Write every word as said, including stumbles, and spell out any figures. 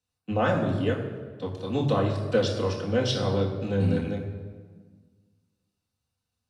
Найми є. Тобто, ну да, їх теж трошки менше, але не не Мгм. не